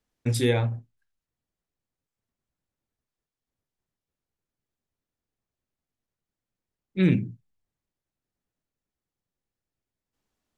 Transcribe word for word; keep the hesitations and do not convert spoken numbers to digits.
忘记啊。嗯